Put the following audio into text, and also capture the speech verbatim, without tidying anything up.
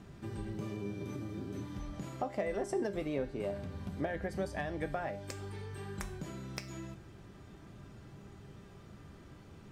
Okay, let's end the video here. Merry Christmas and goodbye.